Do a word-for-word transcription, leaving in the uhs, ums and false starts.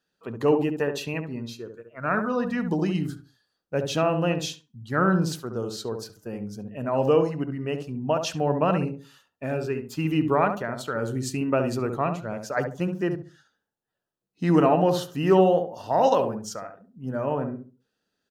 and go get that championship. And I really do believe that John Lynch yearns for those sorts of things. And, and although he would be making much more money as a T V broadcaster, as we've seen by these other contracts, I think that he would almost feel hollow inside, you know, and